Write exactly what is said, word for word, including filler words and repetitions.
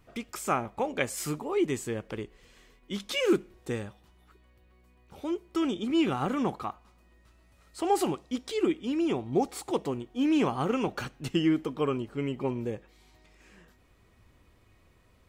ピクサー今回すごいですよ。やっぱり生きるって本当に意味があるのか、そもそも生きる意味を持つことに意味はあるのかっていうところに踏み込んで、